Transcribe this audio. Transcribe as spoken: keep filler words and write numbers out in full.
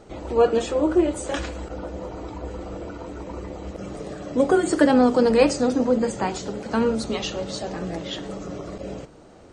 Вот наша луковица. Луковицу, когда молоко нагреется, нужно будет достать, чтобы потом смешивать все там дальше.